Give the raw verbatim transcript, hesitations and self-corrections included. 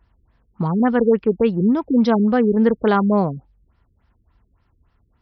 மாணவர்கள் கிட்ட இன்னும் கொஞ்சம் அன்பா இருந்திருக்கலாமோ?